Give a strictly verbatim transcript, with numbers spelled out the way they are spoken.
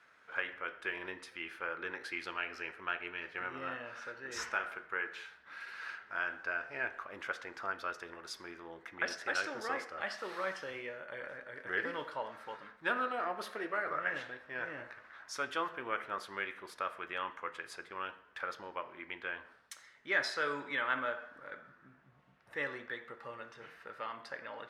paper doing an interview for Linux User magazine for Maggie Mead. Do you remember yes, that? Yes, I do. Stamford Bridge. And uh, yeah, quite interesting times. I was doing a lot of Smoothable community I, I and open write, source stuff. I still write a, a, a, a really? kernel column for them. No, no, no. I was pretty aware of that, yeah. actually. Yeah. yeah. Okay. So John's been working on some really cool stuff with the ARM project. So do you want to tell us more about what you've been doing? Yeah. So you know, I'm a, a fairly big proponent of, of ARM technology.